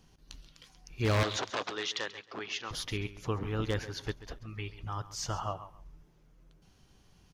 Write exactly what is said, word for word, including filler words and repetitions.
He also published an equation of state for real gases with Meghnad Saha.